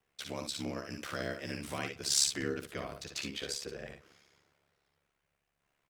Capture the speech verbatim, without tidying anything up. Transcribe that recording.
once more in prayer and invite the Spirit of God to teach us today.